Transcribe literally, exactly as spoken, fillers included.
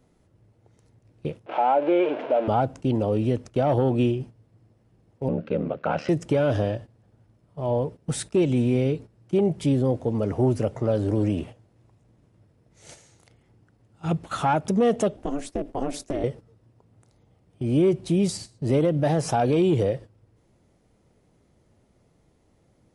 कि आगे इक़दामात की नौइयत क्या होगी, उनके मकासद क्या हैं और उसके लिए किन चीज़ों को मलहूज़ रखना ज़रूरी है। अब ख़ात्मे तक पहुँचते पहुँचते ये चीज़ ज़ेर बहस आ गई है